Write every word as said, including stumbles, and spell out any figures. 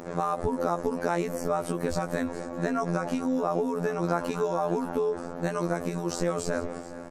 Ba apurka apurka hitz batzuk esaten, denok dakigu agur, denok dakigu agurtu, denok dakigu zeo zer.